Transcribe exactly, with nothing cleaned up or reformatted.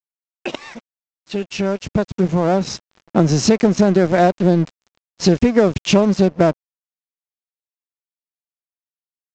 to church puts before us on the second Sunday of Advent the figure of John the Baptist.